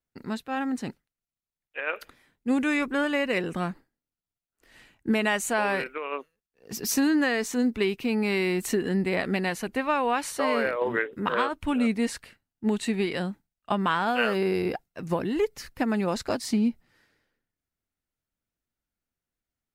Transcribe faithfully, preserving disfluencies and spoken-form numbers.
Må jeg spørge dig om en ting? Ja. Nu er du jo blevet lidt ældre. Men altså, okay, siden, uh, siden Blekinge-tiden der, men altså, det var jo også uh, oh, ja, okay. meget ja, politisk ja. motiveret, og meget ja. øh, voldeligt, kan man jo også godt sige.